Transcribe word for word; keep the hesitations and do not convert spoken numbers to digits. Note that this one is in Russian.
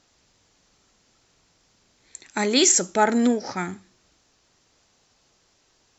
алиса порнуха